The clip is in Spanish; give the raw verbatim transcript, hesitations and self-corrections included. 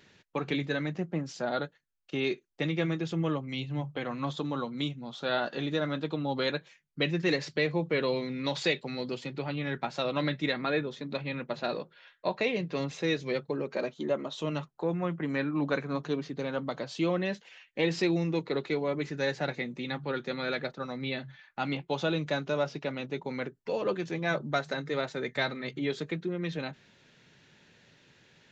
Porque literalmente pensar que técnicamente somos los mismos, pero no somos los mismos. O sea, es literalmente como ver, verte del espejo, pero no sé, como doscientos años en el pasado. No, mentira, más de doscientos años en el pasado. Ok, entonces voy a colocar aquí el Amazonas como el primer lugar que tengo que visitar en las vacaciones. El segundo, creo que voy a visitar es Argentina por el tema de la gastronomía. A mi esposa le encanta básicamente comer todo lo que tenga bastante base de carne. Y yo sé que tú me mencionaste